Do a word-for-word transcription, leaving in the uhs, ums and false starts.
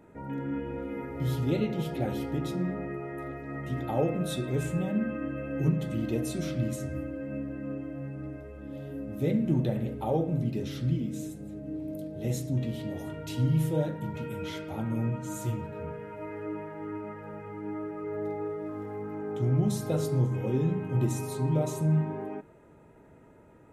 Ich werde dich gleich bitten, die Augen zu öffnen und wieder zu schließen. Wenn du deine Augen wieder schließt, lässt du dich noch tiefer in die Entspannung sinken. Du musst das nur wollen und es zulassen,